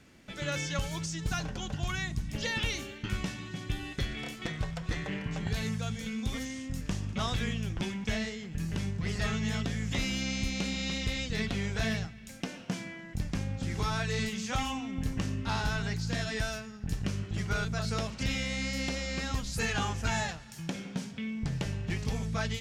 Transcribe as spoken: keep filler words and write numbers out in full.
Appellation Occitane contrôlée, Jerry. Tu es comme une mouche dans une bouteille, prisonnière du vide et du verre. Tu vois les gens à l'extérieur, tu peux pas sortir, c'est l'enfer. Tu trouves pas